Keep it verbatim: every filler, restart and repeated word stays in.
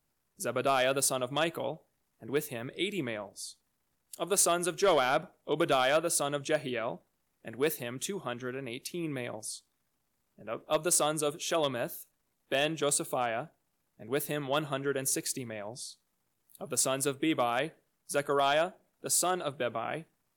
Zebadiah the son of Michael, and with him eighty males. Of the sons of Joab, Obadiah the son of Jehiel, and with him two hundred and eighteen males. And of, of the sons of Shelomith, Ben-Josephiah, and with him one hundred and sixty males. Of the sons of Bebai, Zechariah the son of Bebai,